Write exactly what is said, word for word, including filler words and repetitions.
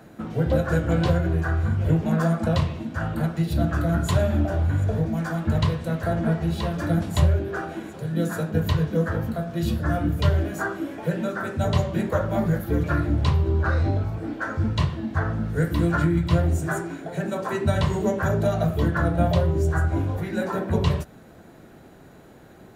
With that type of learning, human want a condition concern. Human want a better condition concern. Tell yourself the flood of conditional fairness. End up in a become a refugee. Refugee crisis. End up in a Europe out of Africa crisis. Feel like the government.